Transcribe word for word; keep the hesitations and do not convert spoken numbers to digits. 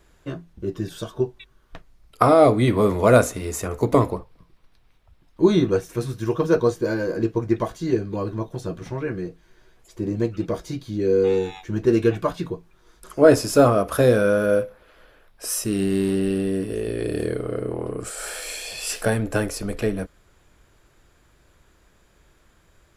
Il était sous Sarko. Ah oui, ouais, voilà, c'est c'est un copain, quoi. Oui, bah, de toute façon, c'est toujours comme ça. Quand c'était à l'époque des partis, euh, bon, avec Macron, ça a un peu changé, mais c'était les mecs des partis qui. Euh, tu mettais les gars du parti, quoi. Ouais, c'est ça. Après, euh, c'est... euh, c'est quand même dingue, ce mec-là, il a